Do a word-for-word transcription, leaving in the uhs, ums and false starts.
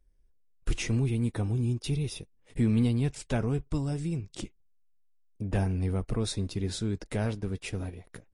Почему я никому не интересен, и у меня нет второй половинки? Данный вопрос интересует каждого человека.